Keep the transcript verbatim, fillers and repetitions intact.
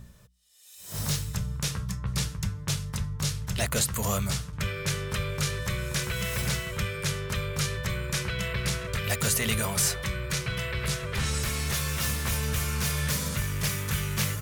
Lacoste pour hommes. Lacoste élégance.